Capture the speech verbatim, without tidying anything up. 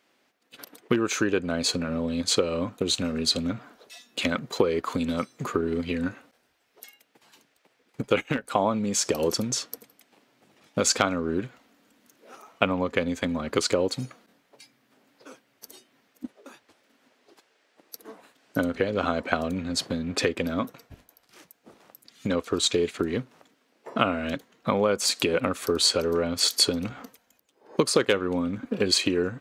We retreated nice and early, so there's no reason I can't play cleanup crew here. They're calling me skeletons. That's kind of rude. I don't look anything like a skeleton. Okay, the High Paladin has been taken out. No first aid for you. Alright, let's get our first set of rests in. Looks like everyone is here